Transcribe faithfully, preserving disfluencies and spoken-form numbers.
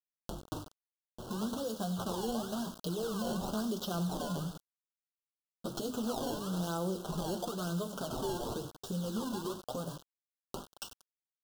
Nikireebeka nka weema erimu ekipande kya mukono oteekeho pini yaawe ohabw'okubanza omu kakwikwe twine bingi by'okukora.